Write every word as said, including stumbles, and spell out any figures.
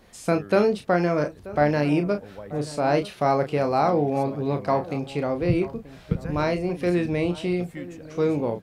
Santana de Parna... Parnaíba, no site fala que é lá o, o local que tem que tirar o veículo, mas infelizmente foi um golpe.